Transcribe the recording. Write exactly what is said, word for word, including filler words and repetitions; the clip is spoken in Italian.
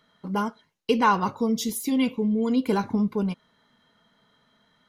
e dava concessioni ai comuni che la componevano.